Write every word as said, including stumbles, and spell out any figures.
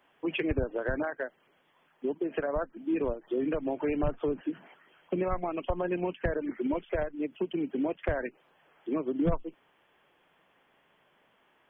kuchengeta zvakanaka ndopedzisira vadzibirwa zoenda maoko ematsotsi. Kune vamwe vanofamba nemotikari mudzimotikari nepfuti mudzimotikari dzinozodiwa futi